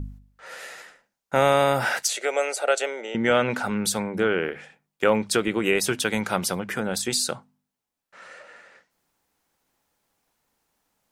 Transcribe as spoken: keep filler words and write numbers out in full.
아, 지금은 사라진 미묘한 감성들, 영적이고 예술적인 감성을 표현할 수 있어.